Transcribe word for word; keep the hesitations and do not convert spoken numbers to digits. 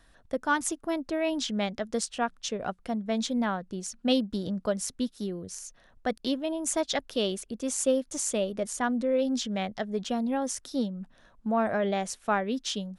The consequent arrangement of the structure of conventionalities may be inconspicuous, but even in such a case it is safe to say that some derangement of the general scheme, more or less far-reaching,